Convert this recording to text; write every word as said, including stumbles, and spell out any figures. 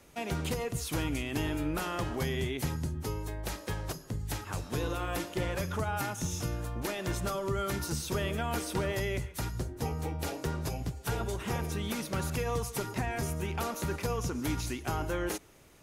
Any kids swinging in my way. How will I get across when there's no room to swing or sway? I will have to use my skills to pass the obstacles and reach the others.